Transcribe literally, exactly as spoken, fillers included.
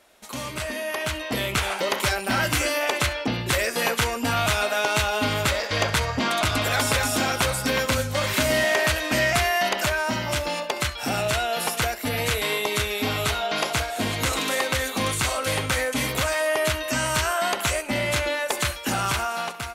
Porque a nadie le debo nada. Gracias a Dios le doy porque Él me trajo hasta aquí. No me dejó solo y me di cuenta quién es.